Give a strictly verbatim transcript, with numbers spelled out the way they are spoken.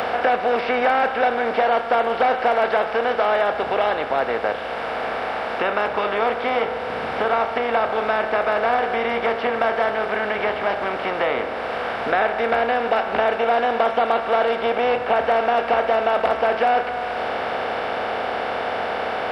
Fuhşiyat ve münkerattan uzak kalacaksınız, ayat-ı Kur'an ifade eder. Demek oluyor ki sırasıyla bu mertebeler biri geçilmeden öbürünü geçmek mümkün değil. Merdivenin, merdivenin basamakları gibi kademe kademe basacak,